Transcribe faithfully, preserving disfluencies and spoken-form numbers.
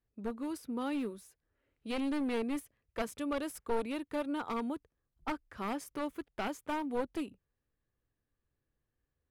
بہٕ گوس مایوس ییٚلہ نہٕ میٛٲنس کسٹمرس کوریر کرنہٕ آمت اکھ خاص تحفہٕ تس تام ووتُے۔